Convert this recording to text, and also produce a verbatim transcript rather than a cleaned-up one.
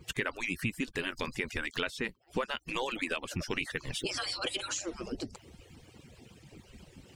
pues que era muy difícil tener conciencia de clase, Juana no olvidaba sus orígenes.